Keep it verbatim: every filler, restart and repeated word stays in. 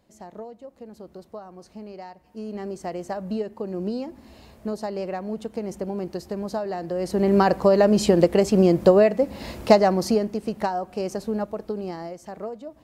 Desarrollo, que nosotros podamos generar y dinamizar esa bioeconomía. Nos alegra mucho que en este momento estemos hablando de eso en el marco de la misión de crecimiento verde, que hayamos identificado que esa es una oportunidad de desarrollo.